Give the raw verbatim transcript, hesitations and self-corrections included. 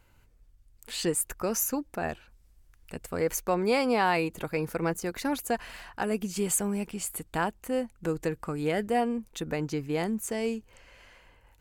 Wszystko super. Te twoje wspomnienia i trochę informacji o książce, ale gdzie są jakieś cytaty? Był tylko jeden? Czy będzie więcej?